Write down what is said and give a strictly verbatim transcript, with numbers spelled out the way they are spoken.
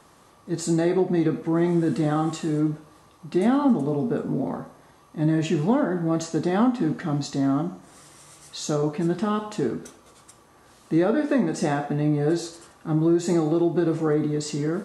It's enabled me to bring the down tube down a little bit more. And as you've learned, once the down tube comes down, so can the top tube. The other thing that's happening is I'm losing a little bit of radius here.